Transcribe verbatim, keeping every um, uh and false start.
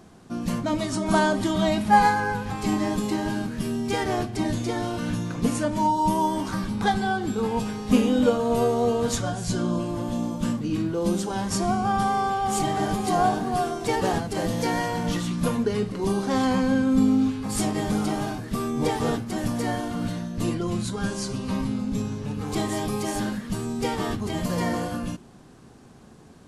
Dans maison ma tour Eiffel, quand mes amours prennent l'eau, l'île aux oiseaux, l'île aux oiseaux, je suis tombé pour elle, l'île aux oiseaux.